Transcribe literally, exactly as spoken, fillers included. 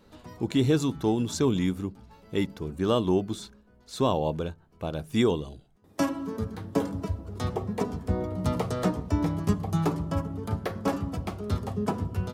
o que resultou no seu livro Heitor Villa-Lobos, sua obra para violão.